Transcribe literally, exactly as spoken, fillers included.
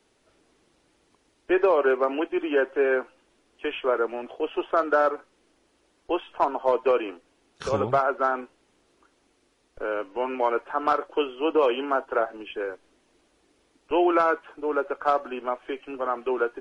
اداره و مدیریت کشورمون خصوصا در استانها داریم که حالا بعضا به عنوان تمرکز زدایی مطرح میشه. دولت دولت قبلی، من فکر میکنم دولت